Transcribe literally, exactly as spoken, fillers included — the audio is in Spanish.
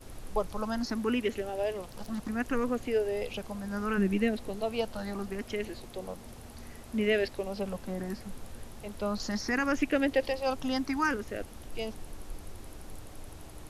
bueno, por lo menos en Bolivia se llamaba eso. Mi primer trabajo ha sido de recomendadora de videos, cuando había todavía los V H S, o tú no, ni debes conocer lo que era eso. Entonces era básicamente atención al cliente igual, o sea, tienes